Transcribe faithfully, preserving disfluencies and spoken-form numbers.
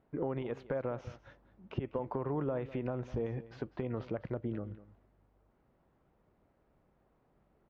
Oni esperas, ke bonkorulaj finance subtenos la knabinon.